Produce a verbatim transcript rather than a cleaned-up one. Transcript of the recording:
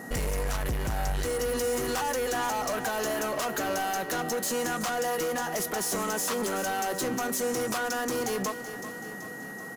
Orcalero, orcala, cappuccina, ballerina, espresso una signora, cinpanzini, bananini, bo-